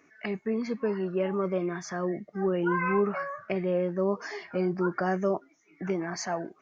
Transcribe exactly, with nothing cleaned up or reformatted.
El príncipe Guillermo de Nassau-Weilburg heredó el ducado de Nassau.